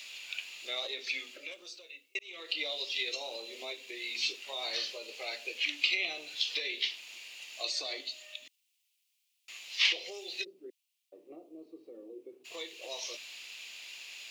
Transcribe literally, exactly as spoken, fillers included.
Now, if you've never studied any archaeology at all, you might be surprised by the fact that you can date a site, the whole history, not necessarily, but quite often.